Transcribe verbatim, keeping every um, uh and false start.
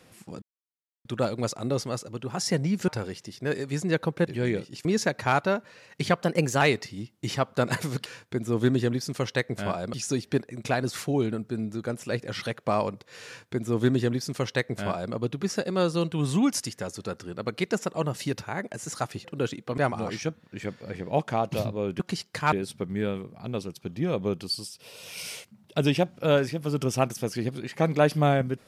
du da irgendwas anderes machst, aber du hast ja nie Wörter richtig, ne? Wir sind ja komplett, ja, ja. Ich, mir ist ja Kater, ich habe dann Anxiety, ich habe dann einfach, bin so, will mich am liebsten verstecken ja. vor allem. Ich so, ich bin ein kleines Fohlen und bin so ganz leicht erschreckbar und bin so, will mich am liebsten verstecken ja. vor allem. Aber du bist ja immer so und du suhlst dich da so da drin. Aber geht das dann auch nach vier Tagen? Es ist raffig, Unterschied bei mir am Arsch. Ich habe ich hab, ich hab auch Kater, aber wirklich Kater ist bei mir anders als bei dir, aber das ist, also ich habe äh, ich hab was Interessantes festgestellt. Ich, hab, ich kann gleich mal mit